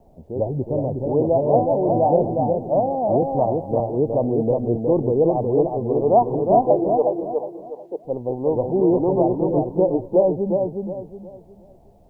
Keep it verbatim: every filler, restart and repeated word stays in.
اللعيب يطلع ولا ويطلع يطلع ويطلع من التربه يلعب ويلعب وراح راح فالمغلوب اخوه يطلع استاذن